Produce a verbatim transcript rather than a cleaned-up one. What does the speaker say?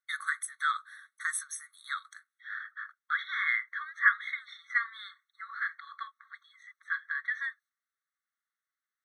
越快知道它是不是你要的。而且通常讯息上面有很多都不一定是真的，就是